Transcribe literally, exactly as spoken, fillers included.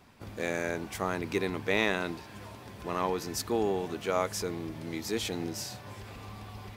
And trying to get in a band when I was in school, the jocks and the musicians